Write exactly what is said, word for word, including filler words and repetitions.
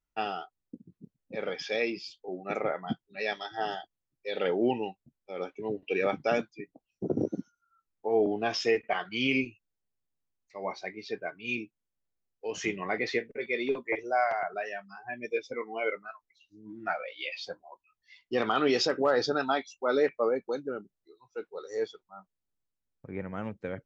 R seis o una, una Yamaha R uno, la verdad es que me gustaría bastante, o una Z mil, Kawasaki Z mil, o si no, la que siempre he querido, que es la, la Yamaha M T cero nueve, hermano, que es una belleza, moto. Y hermano, ¿y esa, esa N M A X cuál es? Para ver, cuénteme, yo no sé cuál es eso, hermano. Oye, hermano, usted va,